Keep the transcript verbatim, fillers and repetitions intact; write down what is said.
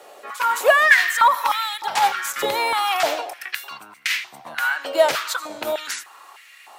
Trying so hard to understand. I've got to know.